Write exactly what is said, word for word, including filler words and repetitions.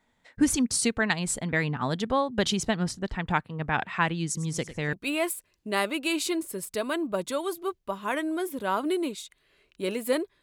who seemed super nice and very knowledgeable, but she spent most of the time talking about how to use music therapy. P S navigation system and bajovus bu pahadan maz ravni nish. Yeli zan